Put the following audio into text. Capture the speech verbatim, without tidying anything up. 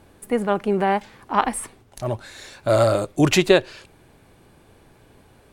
s velkým V a S. Ano, určitě